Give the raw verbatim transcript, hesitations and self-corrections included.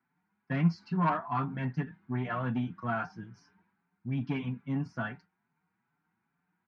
Thanks to our augmented reality glasses, we gain insight.